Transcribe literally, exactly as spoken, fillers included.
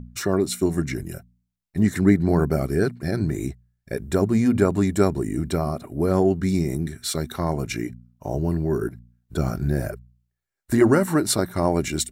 Charlottesville, Virginia, and you can read more about it and me at w w w dot wellbeing psychology, all one word, dot net. The irreverent psychologist